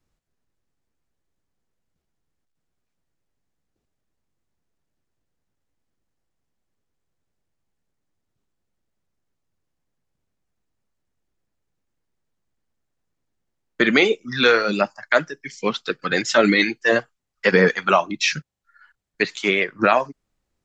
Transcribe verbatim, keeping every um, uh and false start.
Per me il- l'attaccante più forte potenzialmente è, è Vlahovic, perché Vlahovic